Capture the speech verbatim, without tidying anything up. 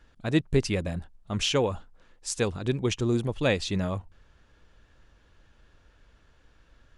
I did pity her then, I'm sure. Still, I didn't wish to lose my place, you know.